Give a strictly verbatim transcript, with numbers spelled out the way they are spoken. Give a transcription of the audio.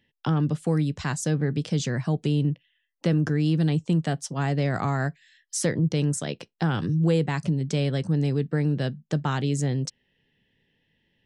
um, before you pass over, because you're helping them grieve. And I think that's why there are certain things like um, way back in the day, like when they would bring the the bodies in